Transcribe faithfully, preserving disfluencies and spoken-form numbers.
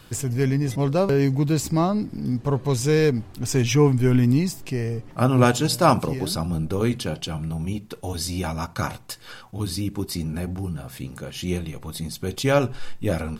Cet violinist moldav, Gudesman, propose ce joven violinist che... Anul acesta am propus amândoi ceea ce am numit o zi a la carte, o zi puțin nebună, fiindcă și el e puțin special, iar în